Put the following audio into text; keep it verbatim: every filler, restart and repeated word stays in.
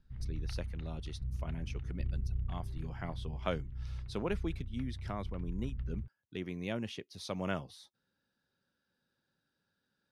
the second largest financial commitment after your house or home. So what if we could use cars when we need them, leaving the ownership to someone else?